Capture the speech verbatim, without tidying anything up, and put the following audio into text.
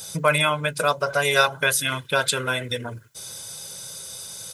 बढ़िया हो मित्र, आप बताइए आप कैसे हो, क्या चल रहा है इन दिनों।